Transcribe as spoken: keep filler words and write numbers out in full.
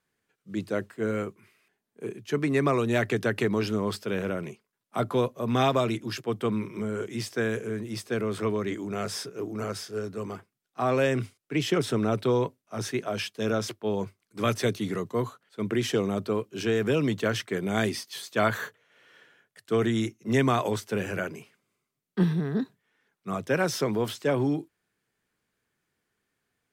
by tak, čo by nemalo nejaké také možno ostré hrany. Ako mávali už potom isté, isté rozhovory u nás, u nás doma. Ale prišiel som na to asi až teraz po dvadsiatich rokoch, som prišiel na to, že je veľmi ťažké nájsť vzťah, ktorý nemá ostré hrany. Uh-huh. No a teraz som vo vzťahu,